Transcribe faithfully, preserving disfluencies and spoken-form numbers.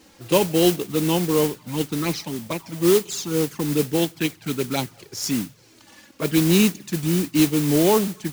doubled the number of multinational battle groups uh, from the Baltic to the Black Sea. But we need to do even more to